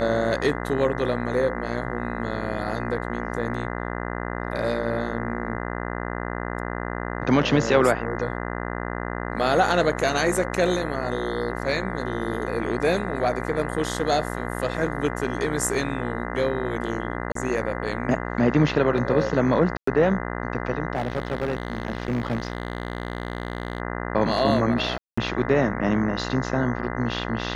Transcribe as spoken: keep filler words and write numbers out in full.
آه إيتو برضه لما لعب معاهم. آه عندك مين تاني؟ آم، انت ما قلتش ميسي آه اول اسمه واحد. ايه ده؟ ما لا انا بك انا عايز اتكلم على الفهم ال- القدام، وبعد كده نخش بقى في في حقبة الام اس ان والجو الفظيع ده، فاهمني؟ ما ما هي دي مشكله برضه. انت بص، آه لما قلت قدام انت اتكلمت على فتره بدات من ألفين وخمسة. ما هم اه هم ما مش انا مش قدام يعني، من عشرين سنه المفروض، مش مش